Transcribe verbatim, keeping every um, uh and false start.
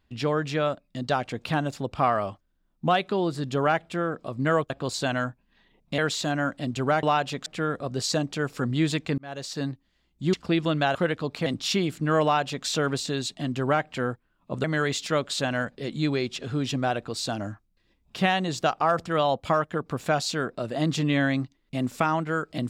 Georgia, and Doctor Kenneth Laparo. Michael is the director of Neuromedical Center, Air Center, and director of the Center for Music and Medicine, U Cleveland Medical Critical Care, and Chief Neurologic Services and Director of the Primary Stroke Center at U H Ahuja Medical Center. Ken is the Arthur L. Parker Professor of Engineering and founder and